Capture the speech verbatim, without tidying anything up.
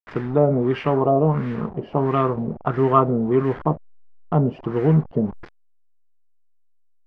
Tellam d icawraren icawraren ad uɣalen d iluxer ad nekteb ɣunken.